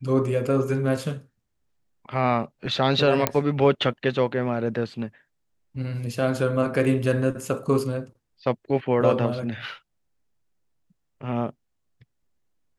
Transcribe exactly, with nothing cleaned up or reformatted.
दो दिया था उस दिन मैच में। हाँ, ईशांत क्या शर्मा है। को भी बहुत छक्के चौके मारे थे उसने। हम्म, ईशांत शर्मा, करीम जन्नत, सबको उसने सबको फोड़ा बहुत था मारा। उसने। हाँ।